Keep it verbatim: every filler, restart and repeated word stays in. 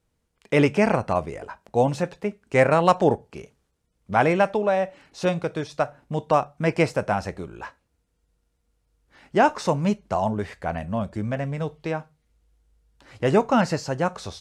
Eli kerrataan vielä. Konsepti kerralla purkkiin. Välillä tulee sönkötystä, mutta me kestetään se kyllä. Jakson mitta on lyhkäinen, noin kymmenen minuuttia. Ja jokaisessa jaksossa